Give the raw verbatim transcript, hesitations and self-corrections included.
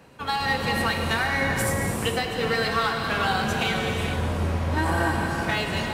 I don't know if it's like nerves, but it's actually really hot for uh, scales. Crazy.